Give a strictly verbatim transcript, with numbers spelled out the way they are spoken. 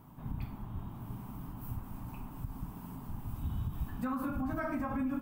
जब उसमें पूछा था कि जब बिंदु